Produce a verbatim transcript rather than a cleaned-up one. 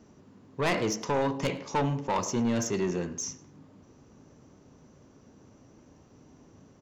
Where is Toh Teck Home for Senior Citizens?